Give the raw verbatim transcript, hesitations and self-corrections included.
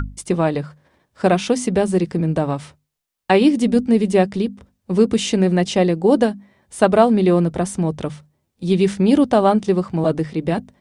фестивалях, хорошо себя зарекомендовав. А их дебютный видеоклип, выпущенный в начале года, собрал миллионы просмотров, явив миру талантливых молодых ребят,